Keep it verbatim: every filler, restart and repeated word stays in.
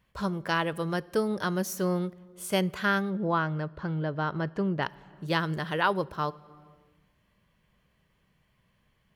ꯐꯝ ꯀꯥꯔꯕ ꯃꯇꯨꯡ ꯑꯃꯁꯨꯡ ꯁꯦꯟꯊꯥꯡ ꯋꯥꯡꯅ ꯐꯪꯂꯕ ꯃꯇꯨꯡꯗ ꯌꯥꯝꯅ ꯍꯔꯥꯎꯕ ꯐꯥꯎꯈꯤ ꯫